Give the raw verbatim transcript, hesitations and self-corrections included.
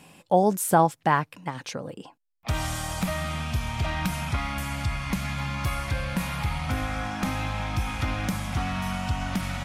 old self back naturally.